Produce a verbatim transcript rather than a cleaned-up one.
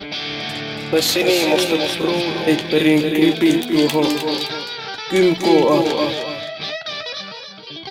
Tässä sinimusta Pro-Paperin klipit tuohon Kymkoa.